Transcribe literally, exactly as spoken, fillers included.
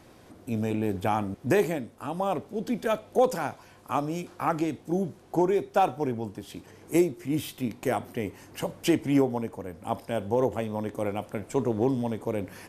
ইমেইলে যান, দেখেন আমার প্রতিটা কথা আমি আগে প্রুভ করে তারপরে বলতেছি। এই ফিসটিকে আপনি সবচেয়ে প্রিয় মনে করেন, আপনার বড় ভাই মনে করেন, আপনার ছোট বোন মনে করেন,